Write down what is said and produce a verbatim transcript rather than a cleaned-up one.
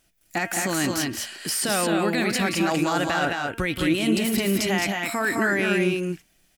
Excellent. Excellent. So, so we're going to be talking, talking a lot about, about breaking into fintech, fintech partnering,